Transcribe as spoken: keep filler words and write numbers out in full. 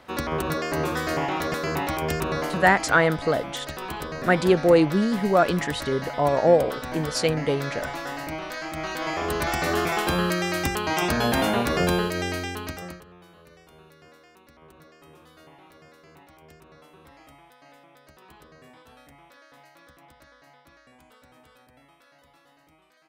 To that I am pledged. My dear boy, we who are interested are all in the same danger.